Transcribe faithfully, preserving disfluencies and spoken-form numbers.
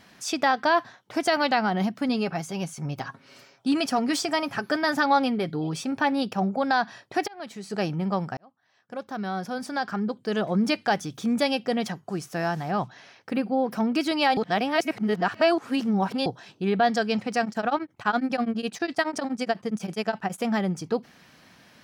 치다가 퇴장을 당하는 해프닝이 발생했습니다. 이미 정규 시간이 다 끝난 상황인데도 심판이 경고나 퇴장을 줄 수가 있는 건가요? 그렇다면 선수나 감독들은 언제까지 긴장의 끈을 잡고 있어야 하나요? 그리고 경기 중이 아니고 일반적인 퇴장처럼 다음 경기 출장 정지 같은 제재가 발생하는지도